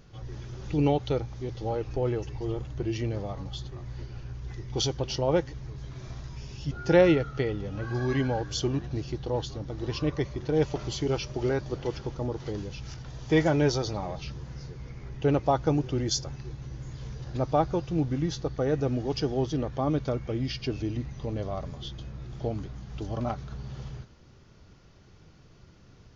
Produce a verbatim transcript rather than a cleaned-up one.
Tu noter je tvoje polje, od koder preži nevarnost. Ko se pa človek hitreje pelje, ne govorimo o absolutni hitrosti, ampak greš nekaj hitreje, fokusiraš pogled v točko, kamor pelješ. Tega ne zaznavaš. To je napaka motorista. Napaka avtomobilista pa je, da mogoče vozi na pamet ali pa išče veliko nevarnost. Kombi, tovornjak.